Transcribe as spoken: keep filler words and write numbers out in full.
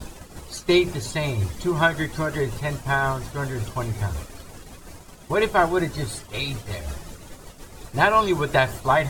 stayed the same, two hundred, two hundred ten pounds, two hundred twenty pounds? What if I would have just stayed there? Not only would that flight